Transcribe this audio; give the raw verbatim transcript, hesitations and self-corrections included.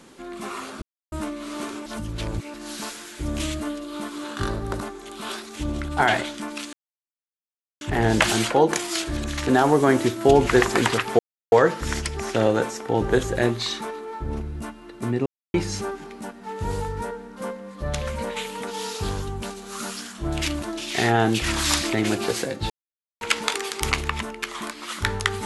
Alright. And unfold. So now we're going to fold this into fourths. So let's fold this edge to the middle piece. And same with this edge.